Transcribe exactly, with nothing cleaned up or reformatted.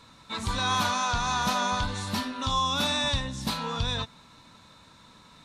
Quizás no es bueno.